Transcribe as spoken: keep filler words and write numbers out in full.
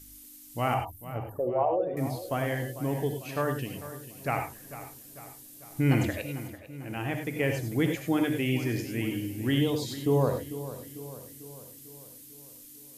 Wow, a koala-inspired mobile charging dock. Hmm. That's right. And I have to guess which one of these is the real story.